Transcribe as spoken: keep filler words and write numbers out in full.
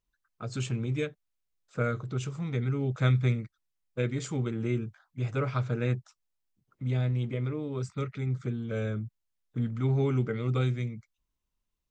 على السوشيال ميديا. فكنت بشوفهم بيعملوا كامبينج، بيشوا بالليل، بيحضروا حفلات، يعني بيعملوا سنوركلينج في ال- في البلو هول، وبيعملوا دايفنج.